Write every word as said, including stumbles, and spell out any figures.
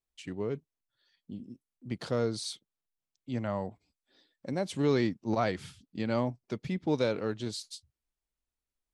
you would, because, you know, and that's really life, you know, the people that are just